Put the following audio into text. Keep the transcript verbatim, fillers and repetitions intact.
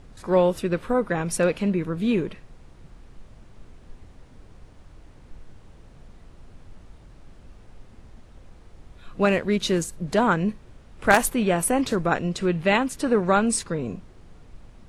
Scroll through the program so it can be reviewed. When it reaches Done, press the Yes Enter button to advance to the Run screen.